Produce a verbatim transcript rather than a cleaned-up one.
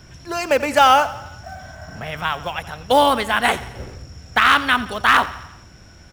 Lưỡi mày bây giờ? Mày vào gọi thằng bố mày ra đây. Tám năm của tao